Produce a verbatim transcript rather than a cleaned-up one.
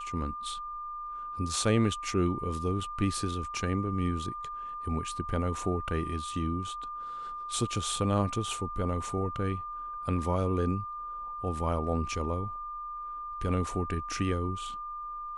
instruments, and the same is true of those pieces of chamber music in which the pianoforte is used, such as sonatas for pianoforte and violin or violoncello, pianoforte trios,